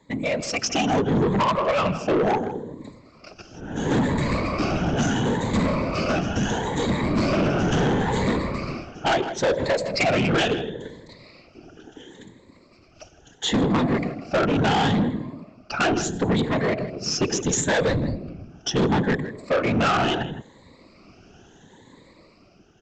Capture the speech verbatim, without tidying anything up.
and sixteen will be moving on to round four. All right, so contestant ten, are you ready? two hundred thirty-nine times three hundred sixty-seven, two hundred thirty-nine